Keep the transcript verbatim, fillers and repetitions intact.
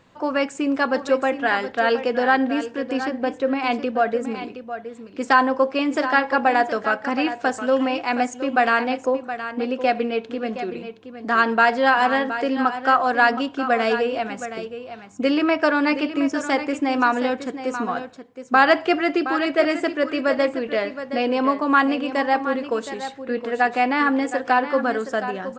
Covaxin का बच्चों पर ट्रायल ट्रायल के दौरान बीस प्रतिशत बच्चों में एंटीबॉडीज मिली। किसानों को केंद्र सरकार का बड़ा तोहफा, खरीफ फसलों में एमएसपी बढ़ाने को मिली कैबिनेट की मंजूरी। धान, बाजरा, अरहर, तिल, मक्का और रागी की बढ़ाई गई एमएसपी। दिल्ली में कोरोना के तीन सौ सैंतीस नए मामले और छत्तीस मौत। भारत के प्रति पूरी तरह से प्रतिबद्ध है ट्विटर, नए नियमों को मानने की कर रहा है पूरी कोशिश। ट्विटर का कहना है, हमने सरकार को भरोसा दिया।